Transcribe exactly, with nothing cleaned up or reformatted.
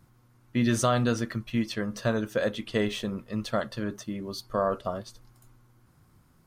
Be designed as a computer intended for education, interactivity was prioritized.